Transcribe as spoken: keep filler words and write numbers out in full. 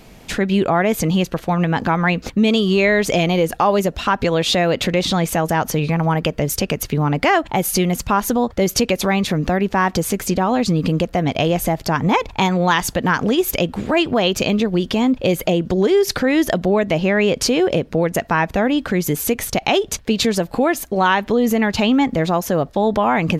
tribute artist, and he has performed in Montgomery many years, and it is always a popular show. It traditionally sells out, so you're going to want to get those tickets if you want to go as soon as possible. Those tickets range from thirty-five dollars to sixty dollars, and you can get them at A S F dot net. And last but not least, a great way to end your weekend is a blues cruise aboard the Harriet two. It boards at five thirty, cruises six to eight, features, of course, live blues entertainment. There's also a full bar and can